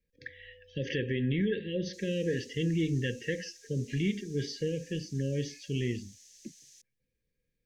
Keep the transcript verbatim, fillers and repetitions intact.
Auf der Vinyl-Ausgabe ist hingegen der Text "Complete with Surface Noise" zu lesen.